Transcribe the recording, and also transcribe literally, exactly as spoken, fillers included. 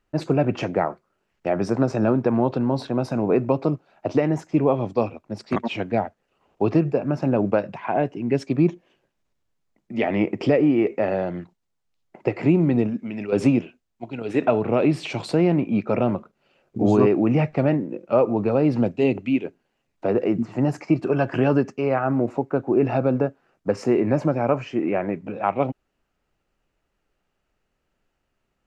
الناس كلها بتشجعه. يعني بالذات مثلا لو انت مواطن مصري مثلا وبقيت بطل، هتلاقي ناس كتير واقفه في ظهرك، ناس كتير بتشجعك. وتبدا مثلا لو بقى حققت انجاز كبير، يعني تلاقي آم، تكريم من ال... من الوزير، ممكن الوزير او الرئيس شخصيا يكرمك. و... بالظبط. وليها كمان اه وجوائز ماديه كبيره. ففي ناس كتير تقول لك رياضه ايه يا عم وفكك وايه الهبل ده. بس الناس ما تعرفش يعني على الرغم